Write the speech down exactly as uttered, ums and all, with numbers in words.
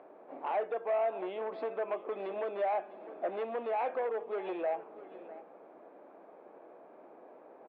ಆಯ್ತಪ್ಪ, ನೀವು ಹುಡ್ಸಿದ ಮಕ್ಕಳು ನಿಮ್ಮನ್ನ ಯಾ ನಿಮ್ಮನ್ನ ಯಾಕೆ ಅವ್ರು ಒಪ್ಕೊಳ್ಳಿಲ್ಲ?